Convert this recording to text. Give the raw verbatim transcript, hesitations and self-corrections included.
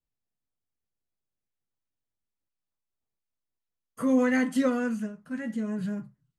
Coraggioso, coraggioso.